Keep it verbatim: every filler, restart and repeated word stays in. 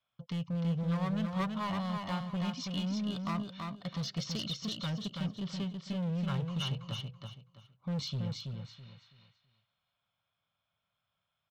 Dækning Norman påpeger, at der er politisk enighed om, at der skal ses på støjbekæmpelse til nye vejprojekter. Hun siger,